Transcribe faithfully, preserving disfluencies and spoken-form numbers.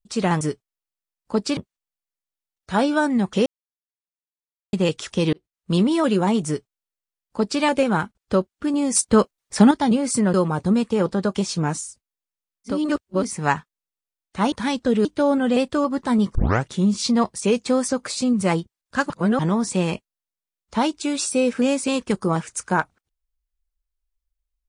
一蘭図。こちら。台湾の経営で聞ける耳よりワイズ。こちらではトップニュースとその他ニュースなどをまとめてお届けします。次のボスは、タイタイトル冷凍の冷凍豚肉は禁止の成長促進剤、確保の可能性。タイ中市政府衛生局はふつか、